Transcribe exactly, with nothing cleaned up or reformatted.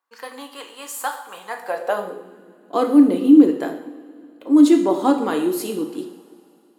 کرنے کے لیے سخت محنت کرتا ہوں اور وہ نہیں ملتا تو مجھے بہت مایوسی ہوتی۔